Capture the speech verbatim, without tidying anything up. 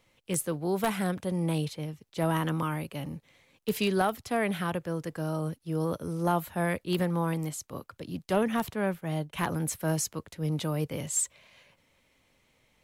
is the Wolverhampton native Joanna Morrigan. If you loved her in How to Build a Girl, you'll love her even more in this book, but you don't have to have read Catelyn's first book to enjoy this.